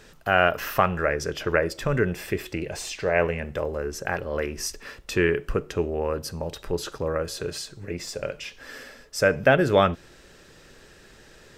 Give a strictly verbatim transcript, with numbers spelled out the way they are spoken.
a fundraiser to raise two hundred fifty Australian dollars at least to put towards multiple sclerosis research. So that is one.